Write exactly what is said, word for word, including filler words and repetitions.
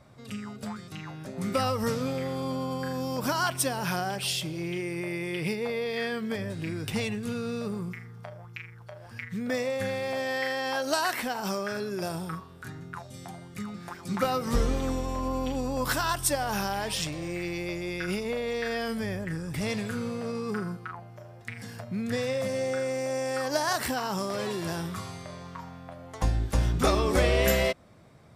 Baruch atah Hashem Eloheinu Melech haolam Baruch atah Hashem Eloheinu Melech haolam